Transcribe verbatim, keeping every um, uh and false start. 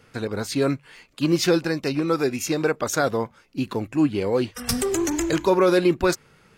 Celebración que inició el treinta y uno de diciembre pasado y concluye hoy. El cobro del impuesto